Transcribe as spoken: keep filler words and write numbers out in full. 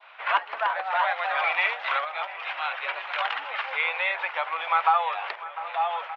Yang ini berapa kamu? Ini tiga puluh lima tahun.